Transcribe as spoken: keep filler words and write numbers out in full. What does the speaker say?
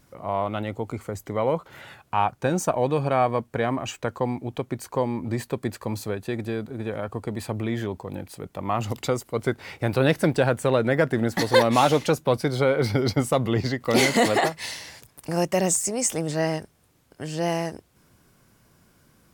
na niekoľkých festivaloch. A ten sa odohráva priam až v takom utopickom, dystopickom svete, kde, kde ako keby sa blížil koniec sveta. Máš občas pocit, ja to nechcem ťahať celé negatívnym spôsobom, ale máš občas pocit, že, že, že sa blíži koniec sveta? No, teraz si myslím, že, že